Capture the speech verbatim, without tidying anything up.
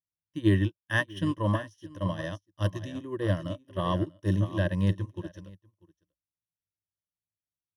രണ്ടായിരത്തിയേഴിൽ action romance ചിത്രമായ അതിഥിയിലൂടെയാണ് റാവു തെലുങ്കിൽ അരങ്ങേറ്റം കുറിച്ചത്.